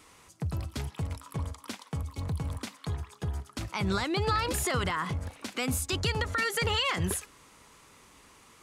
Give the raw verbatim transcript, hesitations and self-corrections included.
And lemon lime soda. Then stick in the frozen hands.